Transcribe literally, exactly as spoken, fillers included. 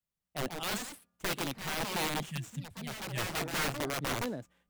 and us taking a conscientious, you know, yeah, yeah,